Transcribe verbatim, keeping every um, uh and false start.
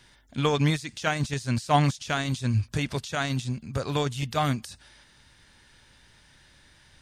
And Lord, music changes and songs change and people change, and, but Lord, you don't.